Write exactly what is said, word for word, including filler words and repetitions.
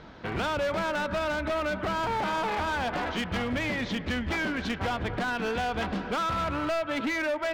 Lordy, well, I thought I'm gonna cry. She do me, she do you, she got the kind of loving God love to hear her when